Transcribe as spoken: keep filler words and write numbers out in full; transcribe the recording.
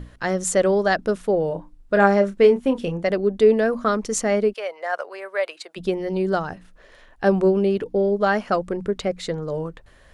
I have said all that before, but I have been thinking that it would do no harm to say it again now that we are ready to begin the new life, and will need all thy help and protection, Lord.